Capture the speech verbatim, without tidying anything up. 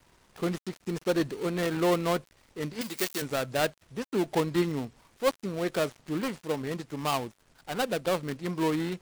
twenty sixteen started on a low note, and indications are that this will continue, forcing workers to live from hand to mouth. Another government employee